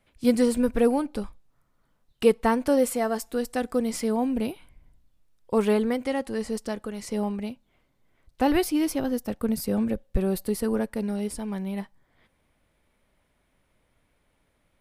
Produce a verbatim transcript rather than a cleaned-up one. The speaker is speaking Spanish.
Y entonces me pregunto, ¿qué tanto deseabas tú estar con ese hombre? ¿O realmente era tu deseo estar con ese hombre? Tal vez sí deseabas estar con ese hombre, pero estoy segura que no de esa manera.